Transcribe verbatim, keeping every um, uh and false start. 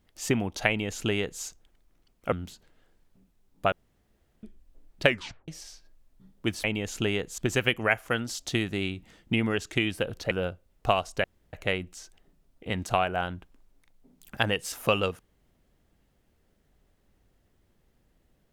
simultaneously. It's um, but takes place with simultaneously its specific reference to the numerous coups that have taken the past decades in Thailand, and it's full of